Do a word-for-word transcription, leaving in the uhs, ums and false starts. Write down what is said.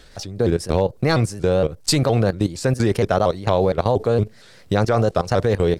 行队的时候那样子的进攻能力，甚至也可以达到一号位，然后跟杨将的挡拆配合也